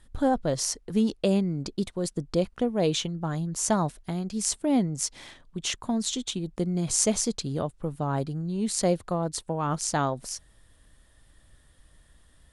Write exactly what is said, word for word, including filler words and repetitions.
purpose, the end. It was the declaration by himself and his friends which constitute the necessity of providing new safeguards for ourselves.